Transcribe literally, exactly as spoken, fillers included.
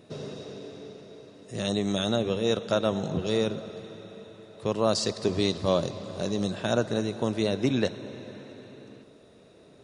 يعني بمعناه بغير قلم وبغير كراس يكتب فيه الفوائد. هذه من حالة التي يكون فيها ذلة